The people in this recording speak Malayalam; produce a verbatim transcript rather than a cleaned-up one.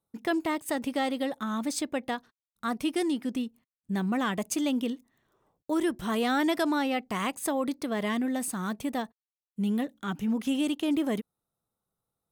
ഇൻകം ടാക്സ് അധികാരികൾ ആവശ്യപ്പെട്ട അധിക നികുതി നമ്മൾ അടച്ചില്ലെങ്കിൽ ഒരു ഭയാനകമായ ടാക്സ് ഓഡിറ്റ് വരാനുള്ള സാധ്യത നിങ്ങൾ അഭിമുഖീകരിക്കേണ്ടി വരും.